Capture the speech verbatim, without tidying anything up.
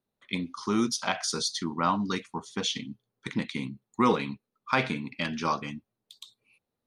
includes access to Round Lake for fishing, picnicking, grilling, hiking, and jogging.